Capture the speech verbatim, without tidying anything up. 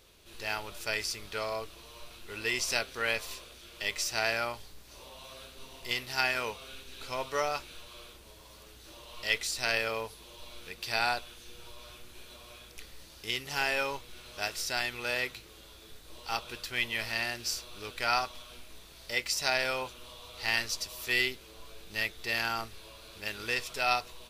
Downward facing dog. Release that breath. Exhale. Inhale, cobra. Exhale, the cat. Inhale, that same leg up between your hands, look up. Exhale, hands to feet, neck down, then lift up,